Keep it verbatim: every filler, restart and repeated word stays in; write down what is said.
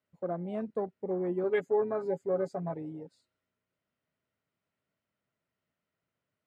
mejoramiento proveyó de formas de flores amarillas.